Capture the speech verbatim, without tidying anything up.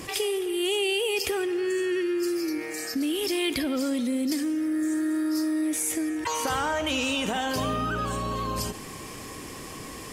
की धुन मेरे ढोलना सुन सानी धा